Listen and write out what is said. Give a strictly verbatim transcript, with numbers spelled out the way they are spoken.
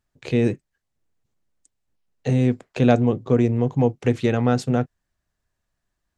que, eh, que el algoritmo como prefiera más una